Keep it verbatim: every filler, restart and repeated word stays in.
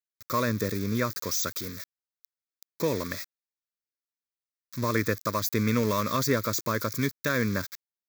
Kalenteriin jatkossakin. Kolme. Valitettavasti minulla on asiakaspaikat nyt täynnä,